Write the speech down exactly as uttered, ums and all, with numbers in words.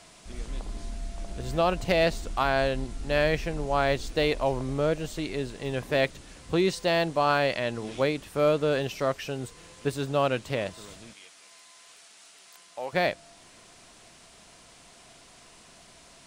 This is not a test. A nationwide state of emergency is in effect. Please stand by and wait further instructions. This is not a test. Okay.